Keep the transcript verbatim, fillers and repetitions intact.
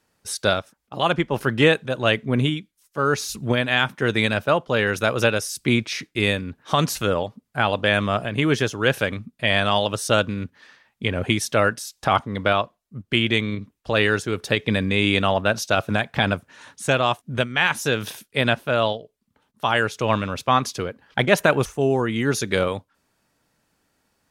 stuff. A lot of people forget that, like, when he first went after the N F L players, that was at a speech in Huntsville, Alabama, and he was just riffing, and all of a sudden, you know, he starts talking about beating players who have taken a knee and all of that stuff, and that kind of set off the massive N F L firestorm in response to it. I guess that was four years ago.